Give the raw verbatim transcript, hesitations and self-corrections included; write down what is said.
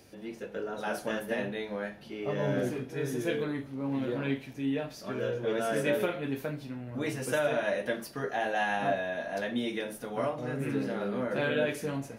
Celui qui s'appelle Last, Last One Standing, ouais. Qui est, ah bon, euh, c'est celle qu'on a écouté hier, parce que euh, il, y a des fans, il y a des fans qui l'ont. Oui, c'est ça, elle est un petit peu à la, à la Me Against the World. C'est excellent, ça.